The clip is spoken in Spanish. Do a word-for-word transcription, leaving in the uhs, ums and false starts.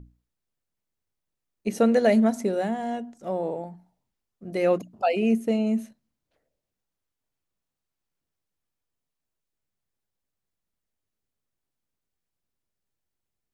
¿Y son de la misma ciudad o de otros países?